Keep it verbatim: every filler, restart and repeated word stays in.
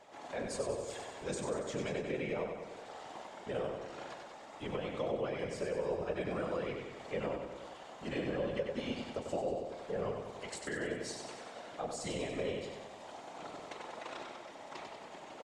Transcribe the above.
And so if this were a two minute video, you know, you might go away and say, well, I didn't really, you know, you didn't really get the, the full, you know, experience of seeing it made.